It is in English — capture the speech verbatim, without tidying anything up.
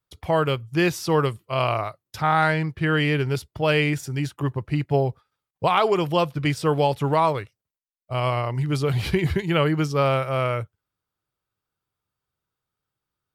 part of this sort of uh, time period and this place and these group of people. Well, I would have loved to be Sir Walter Raleigh. Um, he was, a, you know, he was a,